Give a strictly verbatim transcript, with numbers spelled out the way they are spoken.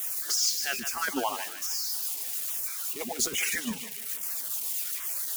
and timelines. It was a shoe.